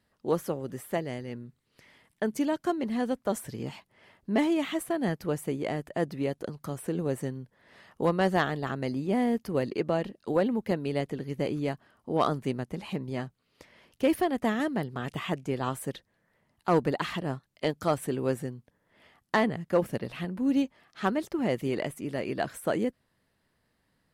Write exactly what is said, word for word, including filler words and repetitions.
وصعود السلالم. انطلاقا من هذا التصريح، ما هي حسنات وسيئات أدوية إنقاص الوزن؟ وماذا عن العمليات والإبر والمكملات الغذائية وأنظمة الحمية؟ كيف نتعامل مع تحدي العصر، أو بالأحرى إنقاص الوزن؟ أنا كوثر الحنبوري حملت هذه الأسئلة إلى أخصائية